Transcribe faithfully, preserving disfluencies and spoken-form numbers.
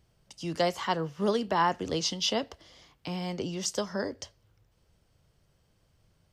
you guys had a really bad relationship and you're still hurt.